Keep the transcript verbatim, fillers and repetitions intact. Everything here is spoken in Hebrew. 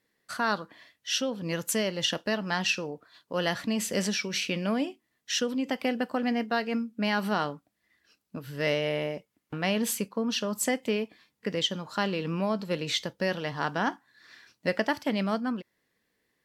מחר שוב נרצה לשפר משהו או להכניס איזשהו שינוי, שוב ניתקל בכל מיני באגים מעבר. ומייל סיכום שהוצאתי כדי שנוכל ללמוד ולהשתפר להבא, וכתבתי אני מאוד ממליץ